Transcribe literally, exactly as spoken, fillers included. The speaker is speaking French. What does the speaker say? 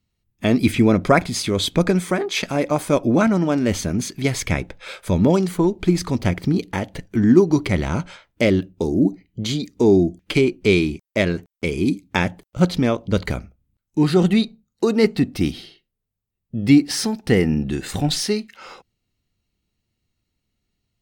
And if you want to practice your spoken French, I offer one-on-one lessons via Skype. For more info, please contact me at logokala, L O G O K A L A, at hotmail dot com. Aujourd'hui, honnêteté. Des centaines de Français